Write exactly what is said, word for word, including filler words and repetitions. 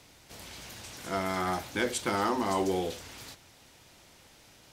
Uh, next time I will